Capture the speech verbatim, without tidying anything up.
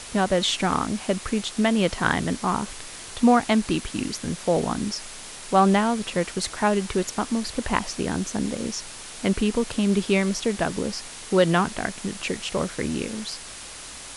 Jabez Strong had preached many a time and oft to more empty pews than full ones, while now the church was crowded to its utmost capacity on Sundays, and people came to hear Mister Douglas, who had not darkened a church door for years.